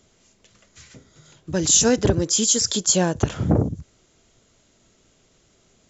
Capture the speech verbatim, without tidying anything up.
большой драматический театр